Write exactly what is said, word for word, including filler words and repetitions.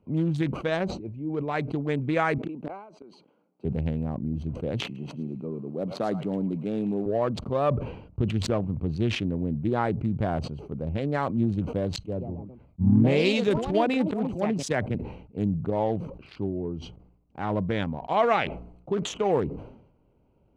Music Fest. If you would like to win V I P passes to the Hangout Music Fest, you just need to go to the website, join the Game Rewards Club, put yourself in position to win V I P passes for the Hangout Music Fest scheduled May the twentieth through twenty-second in Gulf Shores, Alabama. All right, quick story.